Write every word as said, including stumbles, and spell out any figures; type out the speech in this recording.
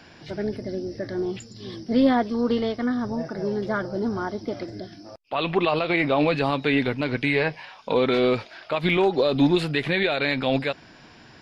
पता नहीं कितने की घटना है। फिर आज बूढ़ी लेकर ना हम कर झाड़ बने मारे थे टिकटा। पालमपुर लाला का ये गांव है जहाँ पे ये घटना घटी है और काफी लोग दूर दूर से देखने भी आ रहे हैं गांव के।